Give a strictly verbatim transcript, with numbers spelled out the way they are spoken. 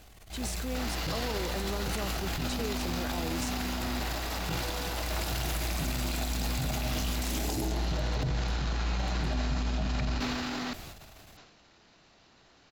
She screams "oh" and runs off with tears in her eyes.